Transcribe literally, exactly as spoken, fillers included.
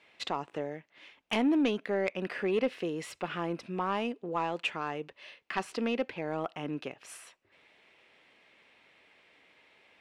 author and the maker and creative face behind My Wild Tribe custom-made apparel and gifts.